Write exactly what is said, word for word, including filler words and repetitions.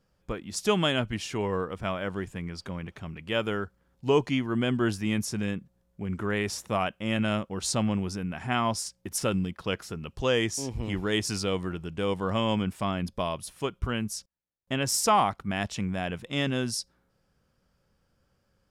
but you still might not be sure of how everything is going to come together. Loki remembers the incident when Grace thought Anna or someone was in the house. It suddenly clicks into place. Mm-hmm. He races over to the Dover home and finds Bob's footprints and a sock matching that of Anna's.